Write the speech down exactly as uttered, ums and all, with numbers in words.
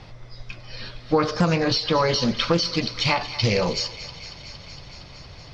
Forthcoming are stories and twisted cat tales.